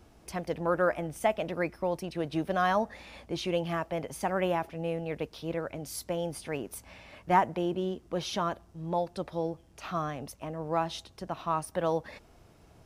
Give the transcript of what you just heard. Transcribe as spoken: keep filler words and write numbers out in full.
attempted murder and second-degree cruelty to a juvenile. The shooting happened Saturday afternoon near Decatur and Spain Streets. That baby was shot multiple times and rushed to the hospital.